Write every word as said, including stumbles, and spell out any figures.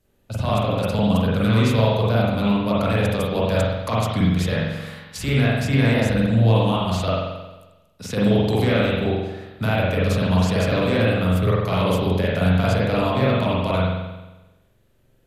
tästä haastavasta hommasta, että meillä on iso aukko täällä, meillä on vaikka neljätoistavuotiaat kaksikymmentä. Siinä, siinä iässä niin muualla maailmassa se muuttuu vielä niin määrätietoisemmaksi ja siellä on vielä enemmän fyrkkaa olosuhteita, niin pääsee pelaamaan vielä paljon paremmin.